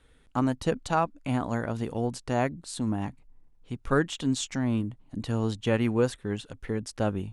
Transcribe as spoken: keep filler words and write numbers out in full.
On the tip-top antler of the old stag sumac, he perched and strained until his jetty whiskers appeared stubby.